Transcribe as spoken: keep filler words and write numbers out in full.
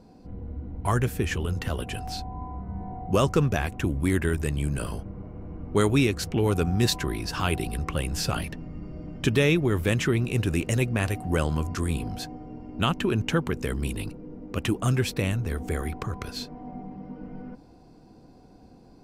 Artificial intelligence. Welcome back to Weirder Than You Know, where we explore the mysteries hiding in plain sight. Today, we're venturing into the enigmatic realm of dreams, not to interpret their meaning, but to understand their very purpose.